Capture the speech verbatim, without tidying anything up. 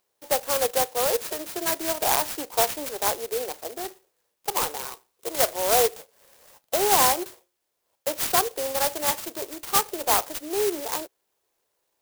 that kind of declaration, shouldn't I be able to ask you questions without you being offended? Come on now. Give me a break. And it's something that I can actually get you talking about, because maybe I'm